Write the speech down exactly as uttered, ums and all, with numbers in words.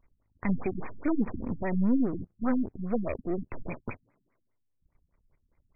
and she was flaunting her new bright red lipstick.